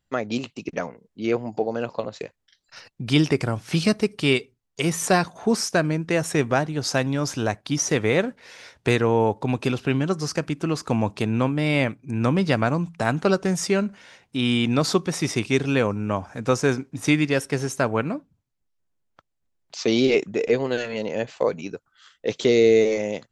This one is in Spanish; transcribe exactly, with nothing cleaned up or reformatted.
llama Guilty Crown y es un poco menos conocida. Guilty Crown, fíjate que esa justamente hace varios años la quise ver, pero como que los primeros dos capítulos como que no me, no me llamaron tanto la atención y no supe si seguirle o no. Entonces, ¿sí dirías que ese está bueno? Sí, de- es uno de mis animes favoritos. Es que